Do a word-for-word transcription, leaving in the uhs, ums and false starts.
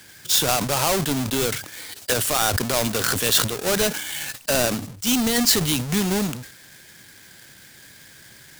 behoudender uh, vaak dan de gevestigde orde. Uh, die mensen die ik nu noem,